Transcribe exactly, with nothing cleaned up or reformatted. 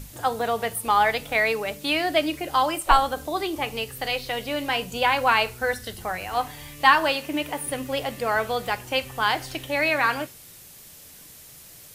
a little bit smaller to carry with you, then you could always follow the folding techniques that I showed you in my D I Y purse tutorial. That way you can make a simply adorable duct tape clutch to carry around with